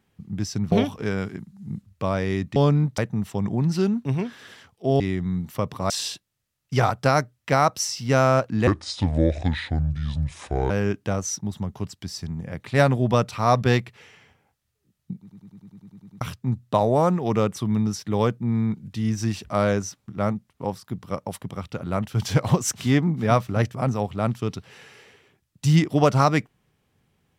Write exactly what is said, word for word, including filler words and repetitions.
ein bisschen mhm. auch äh, bei den Seiten von Unsinn mhm. und dem Verbreiten. Ja, da gab es ja letzte Woche schon diesen Fall. Das muss man kurz ein bisschen erklären. Robert Habeck achten Bauern oder zumindest Leuten, die sich als Land aufgebra- aufgebrachte Landwirte ausgeben, ja, vielleicht waren es auch Landwirte, die Robert Habeck